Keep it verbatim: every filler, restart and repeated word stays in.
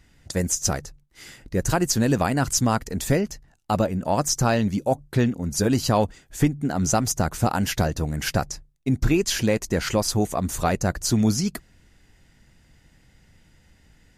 Adventszeit. Der traditionelle Weihnachtsmarkt entfällt, aber in Ortsteilen wie Ockkeln und Söllichau finden am Samstag Veranstaltungen statt. In Preetsch lädt der Schlosshof am Freitag zu Musik